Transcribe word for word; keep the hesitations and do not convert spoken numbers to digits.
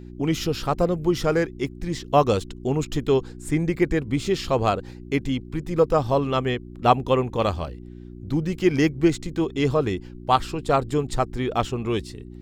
উনিশশো সাতানব্বই সালের একত্রিশ আগস্ট অনুষ্ঠিত সিন্ডিকেটের বিশেষ সভার এটি প্রীতিলতা হল নামে নামকরণ করা হয়। দু'দিকে লেক বেষ্টিত এ হলে পাঁচশো চার জন ছাত্রীর আসন রয়েছে